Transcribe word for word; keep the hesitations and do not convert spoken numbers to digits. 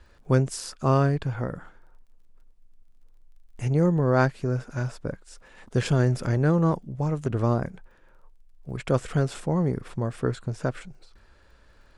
Whence I to her. In your miraculous aspects there shines I know not what of the divine, which doth transform you from our first conceptions.